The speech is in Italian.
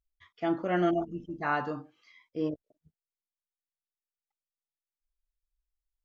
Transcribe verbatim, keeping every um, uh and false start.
che ancora non ho visitato. E